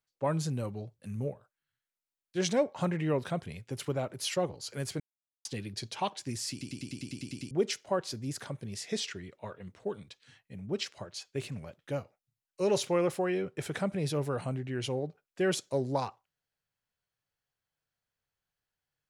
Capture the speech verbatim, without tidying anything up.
Barnes and Noble, and more. There's no hundred-year-old company that's without its struggles, and it's been fascinating to talk to these C E Os. Which parts of these companies' history are important, and which parts they can let go. A little spoiler for you, if a company is over one hundred years old, there's a lot